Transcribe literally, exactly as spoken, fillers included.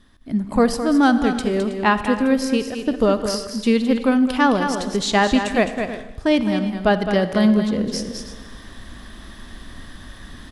In the course of a month or two, after the receipt of the books, Jude had grown callous to the shabby trick played him by the dead languages.